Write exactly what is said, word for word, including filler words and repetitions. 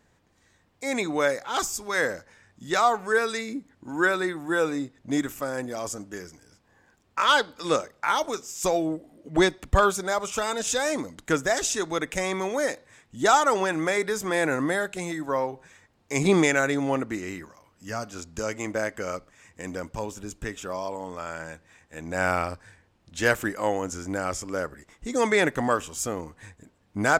Anyway, I swear, y'all really, really, really need to find y'all some business. I look, I was so with the person that was trying to shame him because that shit would have came and went. Y'all done went and made this man an American hero, and he may not even want to be a hero. Y'all just dug him back up and done posted his picture all online, and now Jeffrey Owens is now a celebrity. He gonna be in a commercial soon. Not